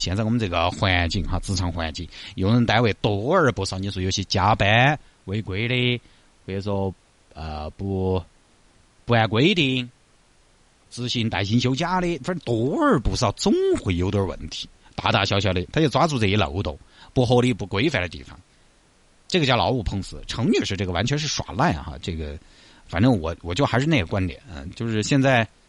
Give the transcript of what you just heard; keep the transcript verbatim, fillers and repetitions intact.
现在我们这个环境哈，职场环境，用人单位多而不少。你说有些加班违规的，或者说呃不不按规定执行带薪休假的，反正多而不少，总会有点问题，大大小小的，他就抓住这一漏洞，不合理、不规范的地方，这个叫老五碰死。程女士这个完全是耍赖哈，这个反正我我就还是那个观点，嗯，就是现在